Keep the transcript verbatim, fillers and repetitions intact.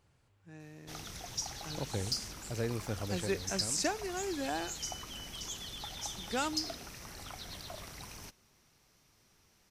אוקיי, אז היינו לפני חמש שנים שם. אז שם נראה לי זה היה גם...